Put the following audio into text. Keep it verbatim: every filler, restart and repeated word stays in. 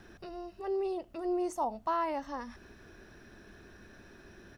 มันมีมันมีสองป้ายอะค่ะ